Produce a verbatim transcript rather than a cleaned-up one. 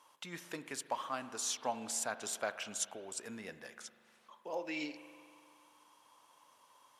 do you think is behind the strong satisfaction scores in the index? Well, the